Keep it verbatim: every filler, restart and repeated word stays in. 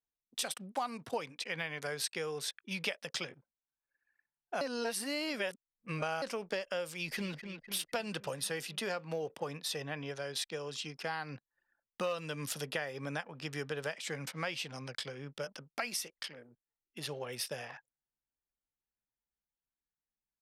just one point in any of those skills, you get the clue. A little bit of, you can spend a point. So if you do have more points in any of those skills, you can burn them for the game, and that will give you a bit of extra information on the clue, but the basic clue is always there.